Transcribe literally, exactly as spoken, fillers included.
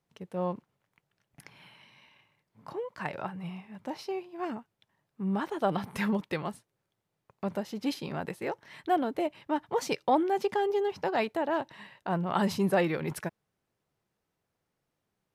けど、今回はね、私はまだだなって思ってます。私自身はですよ。なので、まあ、もし同じ感じの人がいたら、あの安心材料に使